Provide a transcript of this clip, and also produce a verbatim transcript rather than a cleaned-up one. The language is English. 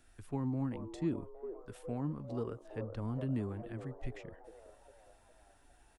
Before morning, too, the form of Lilith had dawned anew in every picture.